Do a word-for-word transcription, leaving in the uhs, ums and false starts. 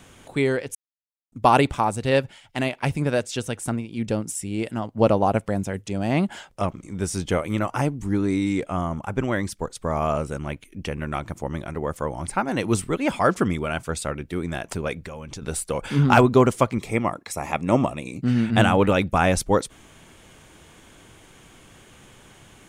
queer, it's body positive. And I, I think that that's just like something that you don't see and what a lot of brands are doing. Um, this is Joe. You know, I really, um, I've been wearing sports bras and like gender non-conforming underwear for a long time. And it was really hard for me when I first started doing that to like go into the store. Mm-hmm. I would go to fucking Kmart because I have no money. Mm-hmm. And I would like buy a sports